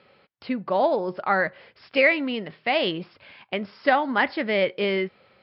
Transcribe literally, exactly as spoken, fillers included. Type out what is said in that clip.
two goals are staring me in the face. And so much of it is